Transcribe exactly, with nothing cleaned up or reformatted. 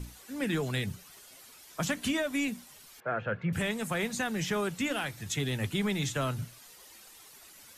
en million ind. Og så giver vi altså de penge fra indsamlingsshowet direkte til energiministeren.